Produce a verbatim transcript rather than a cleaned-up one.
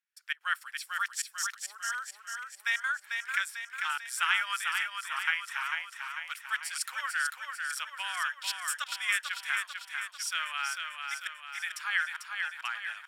they reference Fritz Corner there because uh, Zion is in Zion Town, but Fritz's Corner is a bar just on the edge of town. So uh, an entire entire by them.